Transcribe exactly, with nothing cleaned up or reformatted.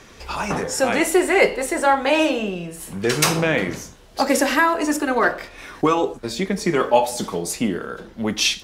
Hi there. So Hi. This is it. This is our maze. This is a maze. Okay, so how is this going to work? Well, as you can see, there are obstacles here, which